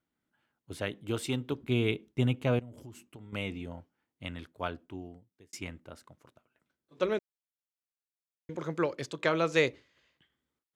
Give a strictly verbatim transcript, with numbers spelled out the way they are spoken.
O sea, yo siento que tiene que haber un justo medio en el cual tú te sientas confortable. Totalmente. Por ejemplo, esto que hablas de